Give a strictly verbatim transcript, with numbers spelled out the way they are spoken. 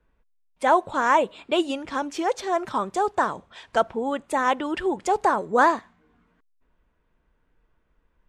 เจ้าควายได้ยินคำเชื้อเชิญของเจ้าเต่าก็พูดจาดูถูกเจ้าเต่าว่า